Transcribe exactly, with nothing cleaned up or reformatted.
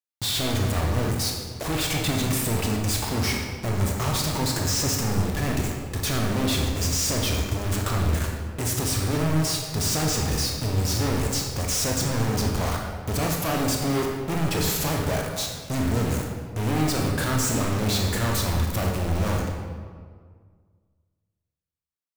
So without limits, quick strategic thinking is crucial, and with obstacles consistently impending, determination is essential in overcoming them. It's this willingness, decisiveness, and resilience that sets Marines apart. Without fighting spirit, we don't just fight battles, we win them. Marines are the constant our nation counts on to fight the unknown.